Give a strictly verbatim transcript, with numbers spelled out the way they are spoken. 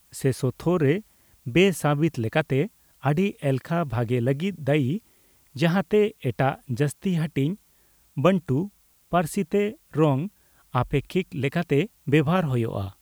ᱥᱮᱥᱳᱛᱷᱳ ᱨᱮ ᱵᱮᱼᱥᱟᱵᱤᱠ ᱞᱮᱠᱟᱛᱮ ᱟᱹᱰᱤ ᱮᱞᱠᱷᱟ ᱵᱷᱟᱜᱮ ᱞᱟᱹᱜᱤᱫ ᱫᱟᱹᱭᱤ, ᱡᱟᱦᱟᱸᱛᱮ ᱮᱴᱟᱜ ᱡᱟᱹᱥᱛᱤ ᱦᱟᱹᱴᱤᱧ ᱵᱟᱱᱴᱩ ᱯᱟᱹᱨᱥᱤᱛᱮ ᱨᱚᱝ ᱟᱯᱮᱠᱽᱠᱷᱤᱠ ᱞᱮᱠᱟᱛᱮ ᱵᱮᱵᱷᱟᱨ ᱦᱳᱭᱳᱜᱼᱟ ᱾